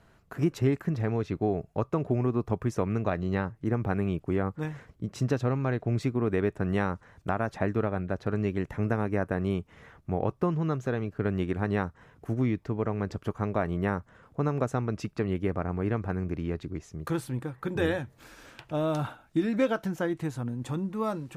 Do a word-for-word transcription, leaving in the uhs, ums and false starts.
그게 제일 큰 잘못이고 어떤 공으로도 덮을 수 없는 거 아니냐 이런 반응이 있고요. 네. 이 진짜 저런 말을 공식으로 내뱉었냐, 나라 잘 돌아간다 저런 얘기를 당당하게 하다니 뭐 어떤 호남 사람이 그런 얘기를 하냐, 구구 유튜버랑만 접촉한 거 아니냐, 호남 가서 한번 직접 얘기해봐라 뭐 이런 반응들이 이어지고 있습니다. 그렇습니까? 근데 네. 어, 일베 같은 사이트에서는 전두환